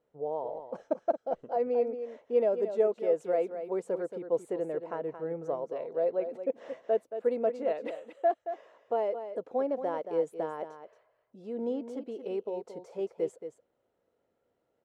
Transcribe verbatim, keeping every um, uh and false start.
wall. I mean, I mean, you know, you the, know joke the joke is, right, right voiceover, voiceover people sit in their padded rooms all day, right? Like, like that's, that's pretty much pretty it. Much it. But, but the point, the point of that, of that is, is that you need, you need to be able to take this